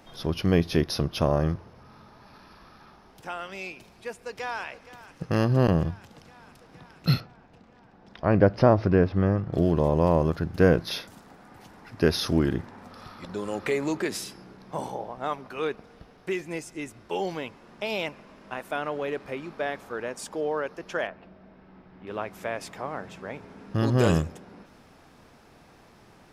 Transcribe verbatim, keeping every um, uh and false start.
So which may take some time. Tommy, just the guy. Mm-hmm. I ain't got time for this, man. Ooh la la, look at that. Look at that, sweetie. You doing okay, Lucas? Oh, I'm good. Business is booming. And I found a way to pay you back for that score at the track. You like fast cars, right? Mm-hmm. Who doesn't?